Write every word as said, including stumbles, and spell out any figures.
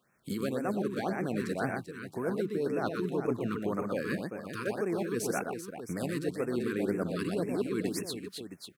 இவன் எல்லாம் ஒரு பேங்க் மேனேஜரா? குழந்தை பேர்ல அக்கௌண்ட் ஓபன் பண்ண போனப்ப தரக்குறைவா பேசுறாரு. மேனேஜர் பதவியில் இருந்த மரியாதையே போயிடுச்சு.